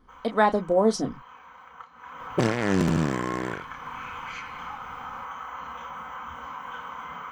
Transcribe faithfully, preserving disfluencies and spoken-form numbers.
It rather bores him.